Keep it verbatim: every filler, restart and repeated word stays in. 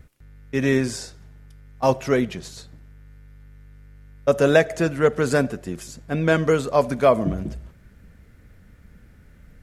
It is outrageous that elected representatives and members of the government